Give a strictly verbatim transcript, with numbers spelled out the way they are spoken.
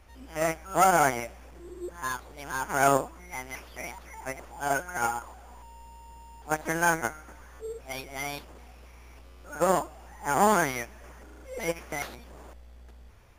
Eric, what are you? Um, see my pro and the street. What's your number? eight eight. Cool. How old are you? eighty-seven.